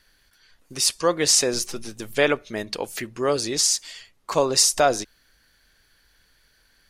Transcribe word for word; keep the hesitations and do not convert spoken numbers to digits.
This progresses to the development of fibrosis, cholestasis.